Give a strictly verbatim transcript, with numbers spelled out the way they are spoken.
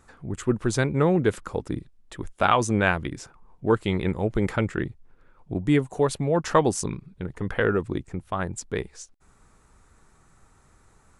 which would present no difficulty to a thousand navvies working in open country, will be of course more troublesome in a comparatively confined space.